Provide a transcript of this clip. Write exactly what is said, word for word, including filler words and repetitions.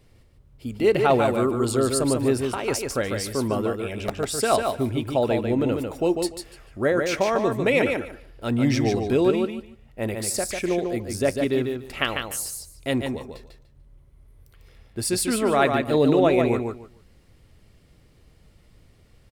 He did, however, reserve some of his highest praise for Mother Angela herself, whom he called a woman of, quote, rare charm of manner, unusual ability, and exceptional executive talents, end quote. The sisters arrived in Illinois and were